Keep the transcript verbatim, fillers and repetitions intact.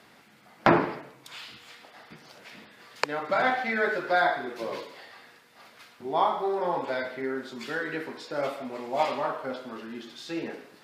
Now back here at the back of the boat, a lot going on back here and some very different stuff from what a lot of our customers are used to seeing.